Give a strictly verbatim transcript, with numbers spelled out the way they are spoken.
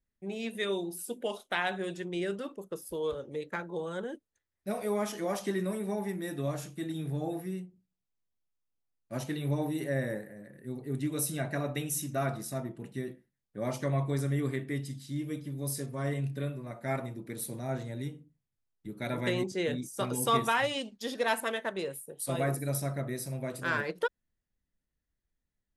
nível suportável de medo, porque eu sou meio cagona. Não, eu acho, eu acho que ele não envolve medo, eu acho que ele envolve. Eu acho que ele envolve, é, é, eu, eu digo assim, aquela densidade, sabe? Porque eu acho que é uma coisa meio repetitiva e que você vai entrando na carne do personagem ali e o cara vai meio Entendi. que Só, só enlouquecer. vai desgraçar minha cabeça. Só Só vai isso. desgraçar a cabeça, não vai te dar Ah, medo. então